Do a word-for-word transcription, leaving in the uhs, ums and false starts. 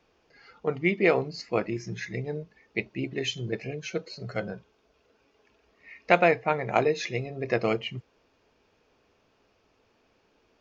und wie wir uns vor diesen Schlingen mit biblischen Mitteln schützen können. Dabei fangen alle Schlingen mit der deutschen